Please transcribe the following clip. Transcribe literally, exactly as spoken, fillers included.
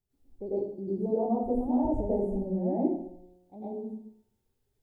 that if you're not the smartest person in the room, and